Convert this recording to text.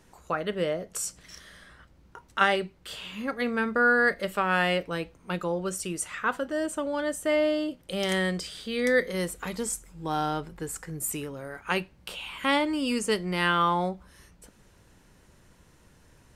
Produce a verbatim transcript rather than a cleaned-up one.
quite a bit. I can't remember if I, like, my goal was to use half of this, I want to say. And here is, I just love this concealer. I can use it now.